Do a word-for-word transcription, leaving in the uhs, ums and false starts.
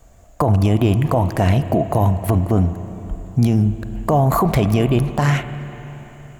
Con nhớ đến con cái của con vân vân, nhưng con không thể nhớ đến ta.